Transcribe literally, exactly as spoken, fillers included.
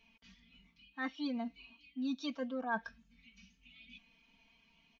афина никита дурак